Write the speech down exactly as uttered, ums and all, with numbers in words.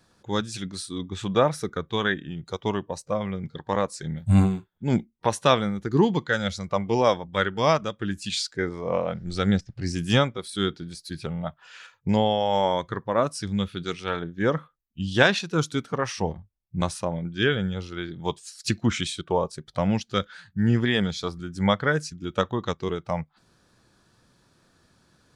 Руководитель гос- государства, который, который поставлен корпорациями. Mm-hmm. Ну, поставлен это грубо, конечно, там была борьба, да, политическая за, за место президента, все это действительно. Но корпорации вновь одержали верх. И я считаю, что это хорошо на самом деле, нежели вот в текущей ситуации, потому что не время сейчас для демократии, для такой, которая там